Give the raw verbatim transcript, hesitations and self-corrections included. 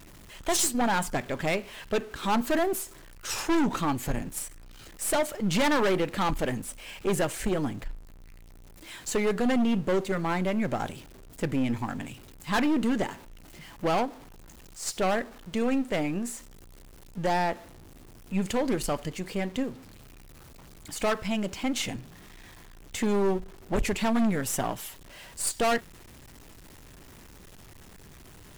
That's just one aspect, okay? But confidence, true confidence, self-generated confidence is a feeling. So you're going to need both your mind and your body to be in harmony. How do you do that? Well, start doing things that you've told yourself that you can't do. Start paying attention to what you're telling yourself. Start